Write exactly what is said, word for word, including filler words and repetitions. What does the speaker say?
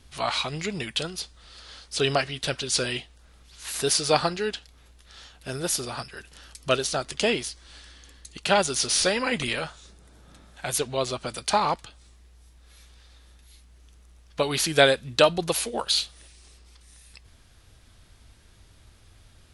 one hundred newtons. So you might be tempted to say, this is one hundred, and this is one hundred. But it's not the case, because it's the same idea as it was up at the top, but we see that it doubled the force.